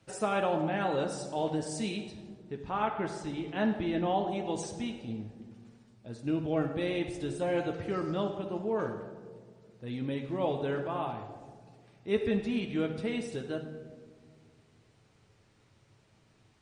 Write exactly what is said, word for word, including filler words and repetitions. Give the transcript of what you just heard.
aside all malice, all deceit, hypocrisy, envy, and all evil speaking. As newborn babes desire the pure milk of the word, that you may grow thereby. If indeed you have tasted that